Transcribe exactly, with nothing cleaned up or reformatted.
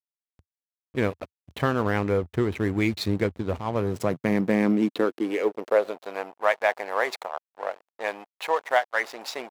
you know, turnaround of two or three weeks, and you go through the holidays, it's like bam, bam, eat turkey, open presents, and then right back in the race car. Right. And short track racing seems